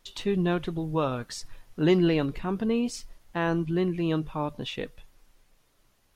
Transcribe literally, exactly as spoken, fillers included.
two notable works: Lindley and Companies and Lindley and Partnership.